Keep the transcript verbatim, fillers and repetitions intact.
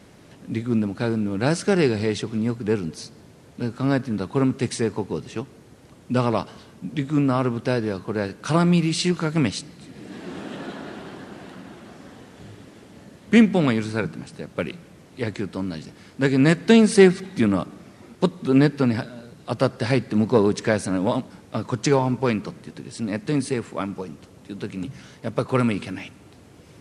陸軍でも海軍でもライスカレーが兵食によく出るんです。だから考えてみたらこれも適正国語でしょ。だから陸軍のある部隊ではこれは辛み入り汁かけ飯ピンポンが許されてました。やっぱり野球と同じで。だけどネットインセーフっていうのはポッとネットに当たって入って向こうが打ち返さない、あこっちがワンポイントっていう時ですね。ネットインセーフワンポイントっていう時にやっぱりこれもいけない。